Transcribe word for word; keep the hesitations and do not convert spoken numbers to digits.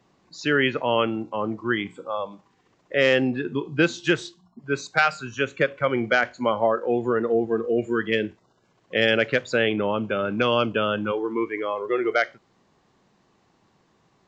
series on on grief, um, and this just this passage just kept coming back to my heart over and over and over again, and I kept saying, "No, I'm done. No, I'm done. No, we're moving on. We're going to go back to."